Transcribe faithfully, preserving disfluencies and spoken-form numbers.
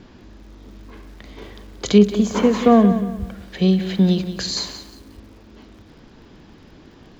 третий сезон феи винкс